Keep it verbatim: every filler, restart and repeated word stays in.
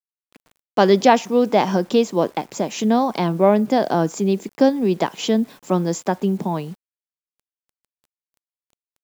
but the judge ruled that her case was exceptional and warranted a significant reduction from the starting point.